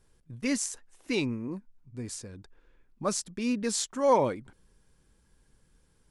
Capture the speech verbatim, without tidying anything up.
"This thing," they said, "must be destroyed."